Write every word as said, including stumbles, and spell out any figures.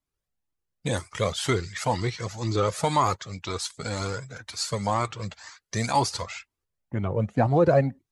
Ja, klar, schön. Ich freue mich auf unser Format und das, äh, das Format und den Austausch. Genau. Und wir haben heute einen